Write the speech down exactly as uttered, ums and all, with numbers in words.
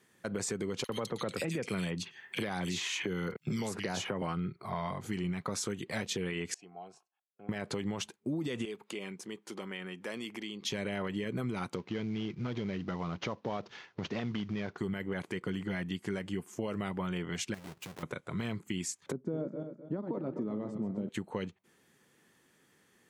Átbeszéltük a csapatokat, egyetlen egy reális mozgása van a Phillynek az, hogy elcseréljék Simmons, mert hogy most úgy egyébként, mit tudom én, egy Danny Green csere, vagy ilyen nem látok jönni, nagyon egyben van a csapat, most Embiid nélkül megverték a liga egyik legjobb formában lévő és legjobb csapatát, a Memphis. Tehát uh, gyakorlatilag azt mondhatjuk, hogy